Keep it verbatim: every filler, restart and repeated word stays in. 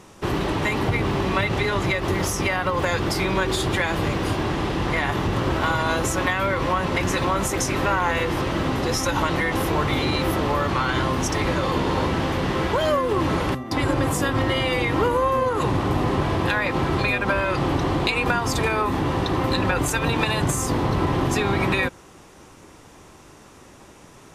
I think we might be able to get through Seattle without too much traffic. Yeah. Uh, so now we're at one, exit one sixty-five. Just one hundred forty-four miles to go. Woo! Speed limit seventy. Woo! Alright, we got about eighty miles to go in about seventy minutes. Let's see what we can do.